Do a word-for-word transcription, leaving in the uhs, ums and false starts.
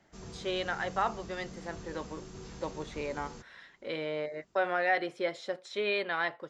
Cena, ai pub ovviamente sempre dopo, dopo cena. E poi magari si esce a cena, ecco,